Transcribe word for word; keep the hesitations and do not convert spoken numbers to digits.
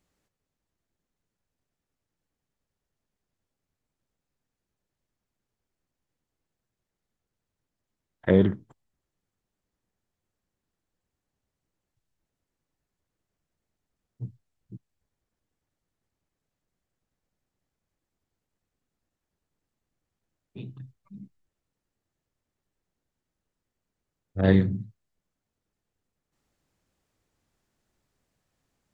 حلو. ايوه.